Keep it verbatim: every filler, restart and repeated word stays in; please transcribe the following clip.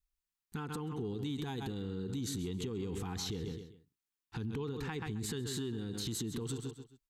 那中国历代的历史研究也有发现，很多的太平盛世呢，其实都是